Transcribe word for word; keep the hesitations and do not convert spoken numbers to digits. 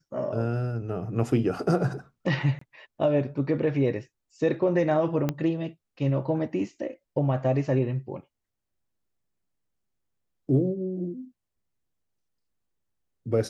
Oh. Ah, no, no fui yo. A ver, ¿tú qué prefieres? ¿Ser condenado por un crimen que no cometiste o matar y salir impune? Uh, voy a